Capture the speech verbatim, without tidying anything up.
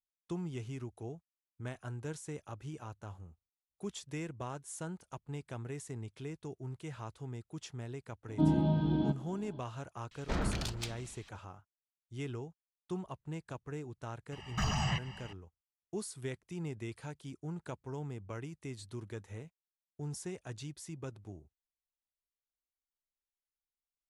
तुम यही रुको, मैं अंदर से अभी आता हूँ। कुछ देर बाद संत अपने कमरे से निकले तो उनके हाथों में कुछ मैले कपड़े थे। उन्होंने बाहर आकर उस अनुयायी से कहा, ये लो, तुम अपने कपड़े उतारकर इन्हें धारण कर लो। उस व्यक्ति ने देखा कि उन कपड़ों में बड़ी तेज दुर्गंध है, उनसे अजीब सी बदबू